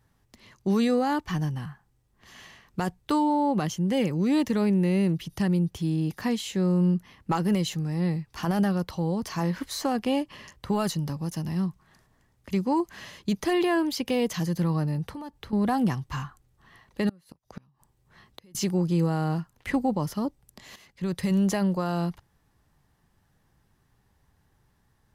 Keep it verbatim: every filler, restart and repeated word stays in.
우유와 바나나. 맛도 맛인데 우유에 들어있는 비타민 D, 칼슘, 마그네슘을 바나나가 더 잘 흡수하게 도와준다고 하잖아요. 그리고 이탈리아 음식에 자주 들어가는 토마토랑 양파 빼놓을 수 없고요. 돼지고기와 표고버섯, 그리고 된장과